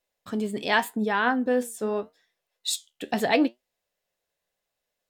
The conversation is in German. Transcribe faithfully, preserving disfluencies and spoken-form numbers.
auch in diesen ersten Jahren bist, so, st also eigentlich